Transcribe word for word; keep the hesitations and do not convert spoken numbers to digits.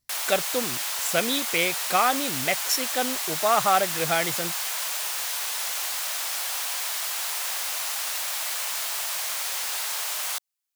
कर्तुं समीपे कानि मेक्सिकन्-उपाहारगृहाणि सन्ति?